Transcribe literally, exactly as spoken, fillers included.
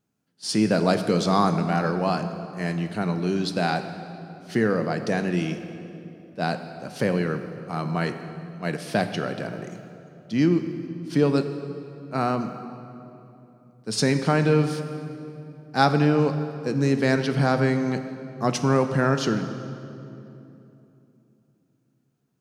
see that life goes on no matter what, and you kind of lose that fear of identity, that a failure uh, might might affect your identity. Do you feel that um, the same kind of avenue and the advantage of having entrepreneurial parents, or